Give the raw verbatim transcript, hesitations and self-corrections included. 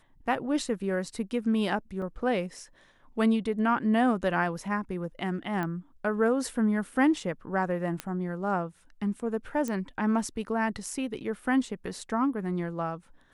That wish of yours to give me up your place, when you did not know that I was happy with M M, arose from your friendship rather than from your love, and for the present I must be glad to see that your friendship is stronger than your love,